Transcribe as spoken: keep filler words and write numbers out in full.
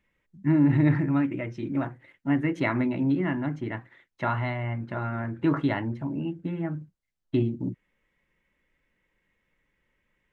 Vâng chị cả chị, nhưng mà, mà giới trẻ mình anh nghĩ là nó chỉ là trò hề, trò tiêu khiển trong những cái, cái kỳ